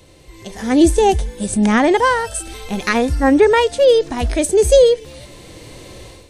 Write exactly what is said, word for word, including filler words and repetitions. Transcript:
If Honey's dick is not in a box and I'm under my tree by Christmas Eve,